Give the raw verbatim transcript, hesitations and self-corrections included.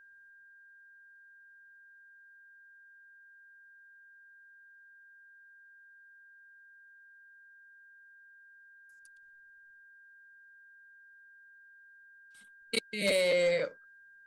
Eh,